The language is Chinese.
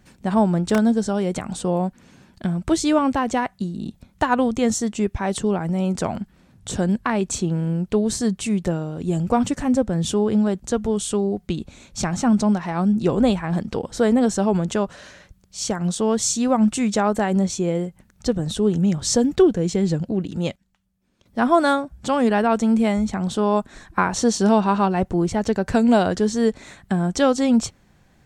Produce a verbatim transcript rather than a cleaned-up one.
然后我们就那个时候也讲说，嗯，不希望大家以大陆电视剧拍出来那一种纯爱情都市剧的眼光去看这本书，因为这部书比想象中的还要有内涵很多，所以那个时候我们就想说希望聚焦在那些这本书里面有深度的一些人物里面。然后呢，终于来到今天，想说啊，是时候好好来补一下这个坑了，就是呃，究竟